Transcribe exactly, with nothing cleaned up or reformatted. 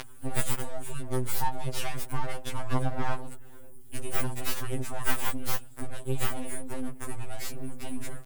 Your soul will be suddenly transported to another world. It is not the same for a friend, but many of you have been a premonition of danger.